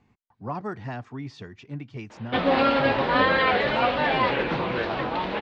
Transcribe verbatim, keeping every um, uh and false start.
Robert Half research indicates not